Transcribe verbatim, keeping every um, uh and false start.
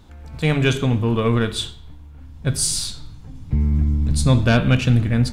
I think I'm just gonna build over it. It's it's not that much in the grand